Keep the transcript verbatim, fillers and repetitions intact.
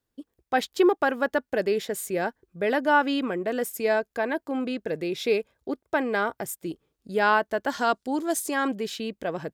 पश्चिमपर्वतप्रदेशस्य बेळगावी मण्डलस्य कनकुम्बी प्रदेशे उत्पन्ना अस्ति, या ततः पूर्वस्यां दिशि प्रवहति।